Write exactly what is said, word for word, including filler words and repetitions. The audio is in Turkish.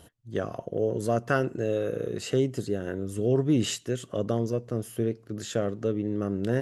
Ya o zaten e, şeydir yani, zor bir iştir. Adam zaten sürekli dışarıda bilmem ne.